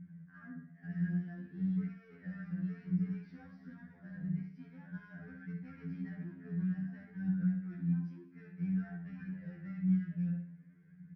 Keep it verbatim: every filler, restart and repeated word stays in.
Des chansons destinées à les politiques de la scène politique et leur réveil.